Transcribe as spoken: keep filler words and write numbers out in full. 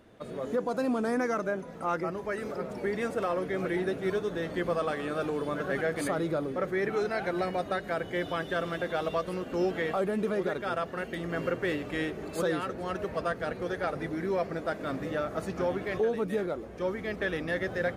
ये पता नहीं मना ही ना कर दें आगे सानू भाई एक्सपीरियंस ला लो कि मरीज के चेहरे तो देख के पता लग जाता लोड़वंद है कि सारी गल पर फिर भी उहदे नाल गल्लां बातां करके पांच चार मिनट गलबात उहनूं टो के आइडेंटिफाई करके घर अपना टीम मैंबर भेज के उहदे आंढ गुआंढ चों पता करके उहदे घर दी वीडियो अपने तक आंदी आ। असीं चौबी घंटे वो वधिया गल चौबी घंटे लैने कि तेरा